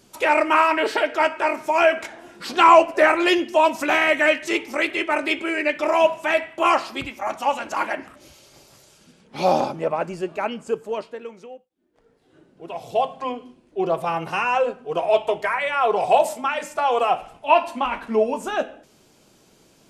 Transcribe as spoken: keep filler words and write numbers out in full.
Germanische Göttervolk, schnaubt der Lindwurmflegel Siegfried über die Bühne, grob, fett, Bursch, wie die Franzosen sagen. Oh, mir war diese ganze Vorstellung so... Oder Hottel, oder Van Haal, oder Otto Geier, oder Hoffmeister, oder Ottmar Klose.